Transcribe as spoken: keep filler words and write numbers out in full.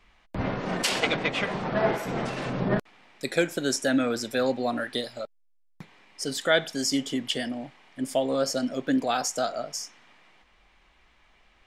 Take a picture. The code for this demo is available on our GitHub. Subscribe to this YouTube channel and follow us on open glass dot U S.